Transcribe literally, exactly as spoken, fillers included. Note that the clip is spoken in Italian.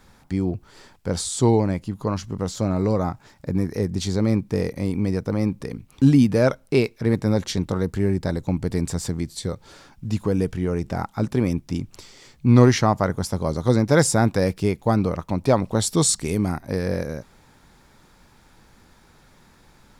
più persone, chi conosce più persone allora è, è decisamente e immediatamente leader, e rimettendo al centro le priorità e le competenze al servizio di quelle priorità, altrimenti non riusciamo a fare questa cosa. Cosa interessante è che quando raccontiamo questo schema eh,